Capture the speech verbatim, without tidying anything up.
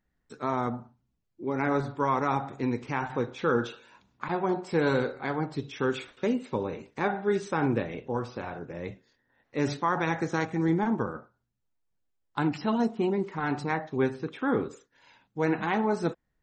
uh, when I was brought up in the Catholic Church, I went to, I went to church faithfully every Sunday or Saturday as far back as I can remember until I came in contact with the truth. When I was a